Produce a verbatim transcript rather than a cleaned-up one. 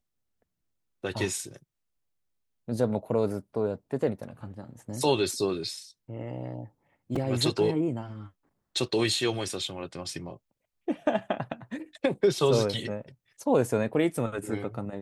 だけですね。じゃあもうこれをずっとやっててみたいな感じなんですね。そうです、そうです。ええいや、まあ、ちょっと、居酒屋いいな。ちょっと美味しい思いさせてもらってます、今。正直。そうですね。そうですよね。これいつまでうん。続くかわかんない